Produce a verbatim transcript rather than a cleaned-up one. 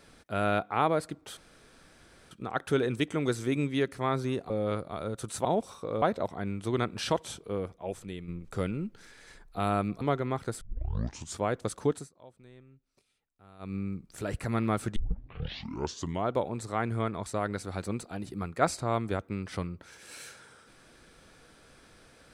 Äh, aber es gibt eine aktuelle Entwicklung, weswegen wir quasi äh, äh, zu zweit äh, auch einen sogenannten Shot äh, aufnehmen können. Ähm, haben wir gemacht, dass wir zu zweit was Kurzes aufnehmen. Ähm, vielleicht kann man mal für die das erste Mal bei uns reinhören, auch sagen, dass wir halt sonst eigentlich immer einen Gast haben. Wir hatten schon